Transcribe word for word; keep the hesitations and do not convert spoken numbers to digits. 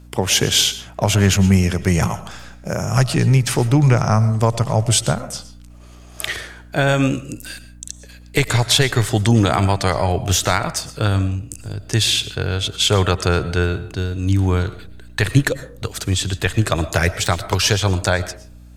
proces als resumeren bij jou? Uh, had je niet voldoende aan wat er al bestaat? Um, ik had zeker voldoende aan wat er al bestaat. Um, het is uh, zo dat de, de, de nieuwe techniek, of tenminste de techniek al een tijd bestaat, het proces al een tijd